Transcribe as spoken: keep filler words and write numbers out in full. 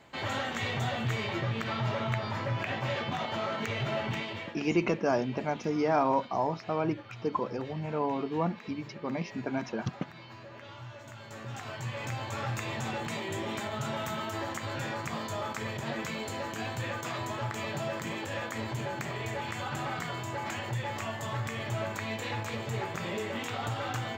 Igeriketa entrenatzailea aho zabalik ikusteko egunero orduan iritsiko naiz entrenatzera.